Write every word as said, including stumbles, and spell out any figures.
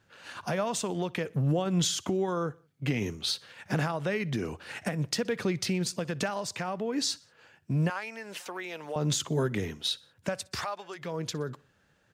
I also look at one score games and how they do. And typically teams like the Dallas Cowboys, nine and three in one score games. That's probably going to, reg-